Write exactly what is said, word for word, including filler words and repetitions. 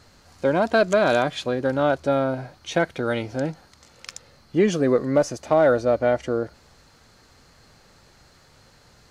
They're not that bad, actually. They're not uh, checked or anything. Usually what messes tires up after